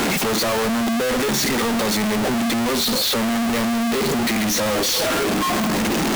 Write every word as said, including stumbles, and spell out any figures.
Los abonos verdes y rotación de cultivos son ampliamente utilizados.